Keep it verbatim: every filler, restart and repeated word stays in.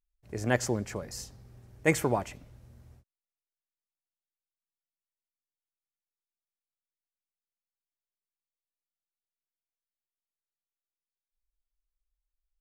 is an excellent choice. Thanks for watching.